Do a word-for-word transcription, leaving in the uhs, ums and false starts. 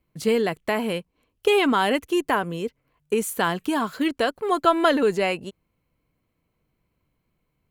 مجھے لگتا ہے کہ عمارت کی تعمیر اس سال کے آخر تک مکمل ہو جائے گی۔